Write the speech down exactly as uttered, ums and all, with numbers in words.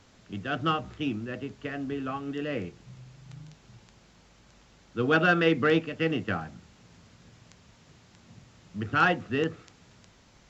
It does not seem that it can be long delayed. The weather may break at any time. Besides this,